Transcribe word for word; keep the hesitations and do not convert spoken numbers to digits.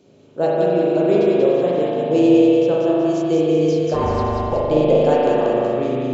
Right, if you arrange with your friend and wait some some these days, guys, that day that guy cannot be free.